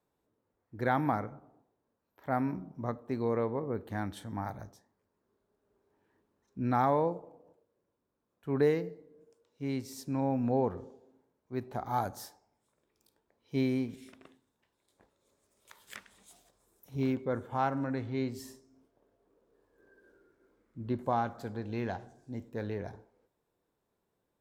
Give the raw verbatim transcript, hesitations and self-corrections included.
Grammar from Bhakti Gaurava Vakhyanshu Maharaj. Now, today he is no more with us. He, he performed his departed Leela, Nitya Leela.